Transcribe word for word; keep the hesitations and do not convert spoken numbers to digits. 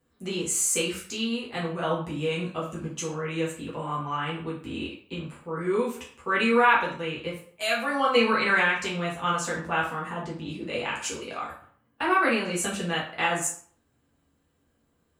the safety and well-being of the majority of people online would be improved pretty rapidly if everyone they were interacting with on a certain platform had to be who they actually are. I'm operating on the assumption that as